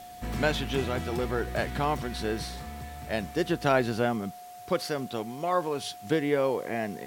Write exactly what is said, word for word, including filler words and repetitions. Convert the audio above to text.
messages I've delivered at conferences and digitizes them and puts them to marvelous video and